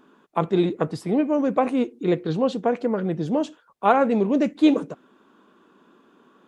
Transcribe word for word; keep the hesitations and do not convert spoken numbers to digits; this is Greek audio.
Από τη, από τη στιγμή που υπάρχει ηλεκτρισμός, υπάρχει και μαγνητισμός, άρα δημιουργούνται κύματα.